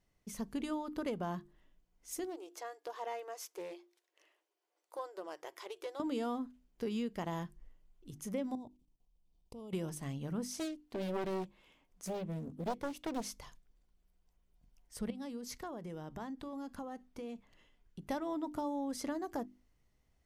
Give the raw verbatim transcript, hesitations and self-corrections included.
酌量を取ればすぐにちゃんと払いまして、今度また借りて飲むよと言うから、いつでも棟梁さんよろしいと言われ、ずいぶん売れた人でした。それが吉川では番頭が変わって、伊太郎の顔を知らなかった